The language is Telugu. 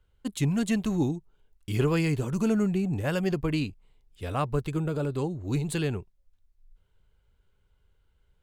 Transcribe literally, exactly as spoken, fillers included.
చిన్న జంతువు ఇరవై ఐదు అడుగుల నుండి నేలమీద పడి ఎలా బతికుండగలదో ఊహించలేను.